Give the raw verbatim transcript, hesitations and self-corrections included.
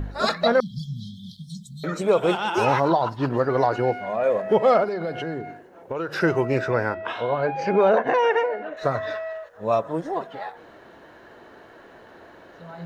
你几秒分？我说辣子鸡里边这个辣椒，哎呦，我勒个去！老弟吃一口给你十块钱。我刚才吃过了。三十。我不要钱。